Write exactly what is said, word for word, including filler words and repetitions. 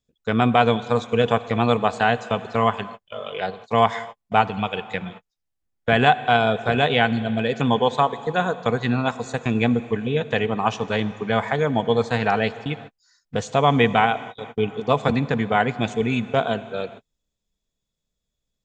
كمان بعد ما تخلص كليه تقعد كمان اربع ساعات، فبتروح ال- آه، يعني بتروح بعد المغرب كمان. فلا آه، فلا يعني لما لقيت الموضوع صعب كده اضطريت ان انا اخد سكن جنب الكليه، تقريبا عشر دقايق من الكليه وحاجه. الموضوع ده سهل عليا كتير. بس طبعا بيبقى بالاضافه ان انت بيبقى عليك مسؤوليه بقى